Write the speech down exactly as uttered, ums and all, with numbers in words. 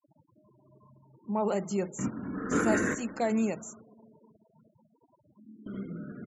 Молодец, соси конец.